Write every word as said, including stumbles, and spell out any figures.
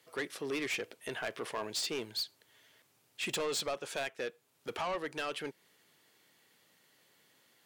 grateful leadership in high-performance teams. She told us about the fact that the power of acknowledgement